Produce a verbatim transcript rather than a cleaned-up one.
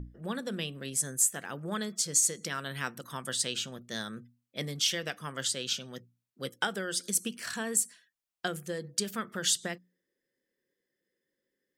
one of the main reasons that I wanted to sit down and have the conversation with them and then share that conversation with, with others is because of the different perspectives